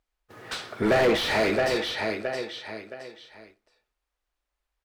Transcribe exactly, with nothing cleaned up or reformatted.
Wijsheid, wijsheid, wijsheid, wijsheid.